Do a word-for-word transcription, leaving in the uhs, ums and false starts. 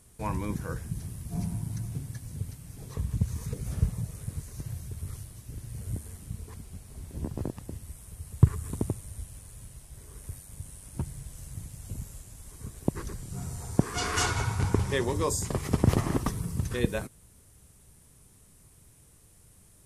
I want to move her. Okay, we'll go. Okay, that.